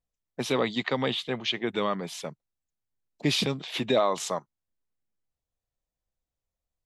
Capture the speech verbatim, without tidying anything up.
Mesela bak yıkama işine bu şekilde devam etsem. Kışın fide alsam.